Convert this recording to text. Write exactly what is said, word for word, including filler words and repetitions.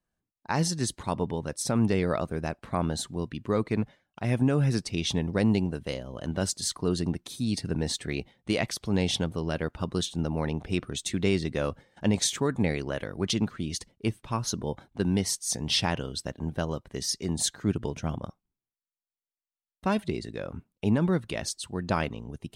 As it is probable that some day or other that promise will be broken, I have no hesitation in rending the veil and thus disclosing the key to the mystery, the explanation of the letter published in the morning papers two days ago, an extraordinary letter which increased, if possible, the mists and shadows that envelop this inscrutable drama. Five days ago, a number of guests were dining with the